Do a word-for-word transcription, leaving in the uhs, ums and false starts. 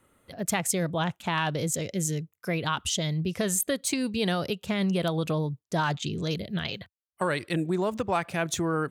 a taxi or a black cab is a, is a great option because the tube, you know, it can get a little dodgy late at night. All right. And we love the black cab tour